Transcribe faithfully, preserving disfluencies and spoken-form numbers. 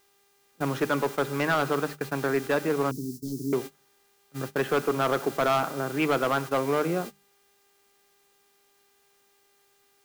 La moció tampoc fa esment a les obres que s'han realitzat i es volen realitzar al riu. Em refereixo a tornar a recuperar la riba d'abans del Glòria